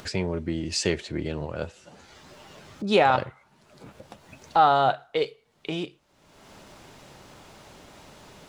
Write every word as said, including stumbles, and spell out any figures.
vaccine would be safe to begin with. Yeah. Like, uh, it, it,